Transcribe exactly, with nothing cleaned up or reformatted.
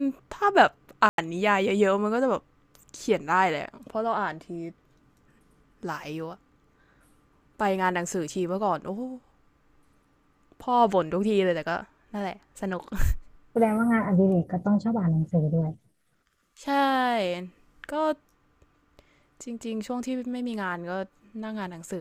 ถ้าแบบอ่านนิยายเยอะๆมันก็จะแบบเขียนได้แหละเพราะเราอ่านทีหลายอยู่อะไปงานหนังสือทีเมื่อก่อนโอ้พ่อบ่นทุกทีเลยแต่ก็นั่นแหละสนุกแสดงว่างานอดิเรกก็ต้องชอบอ่านหนังสือด้วยใช่ก็จริงๆช่วงที่ไม่มีงานก็นั่งอ่านหนังสือ